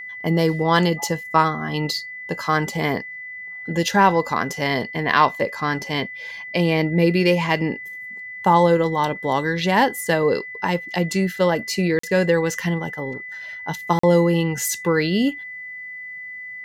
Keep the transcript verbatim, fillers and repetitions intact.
and they wanted to find the content, the travel content and the outfit content. And maybe they hadn't followed a lot of bloggers yet. So I, I do feel like two years ago, there was kind of like a, a following spree.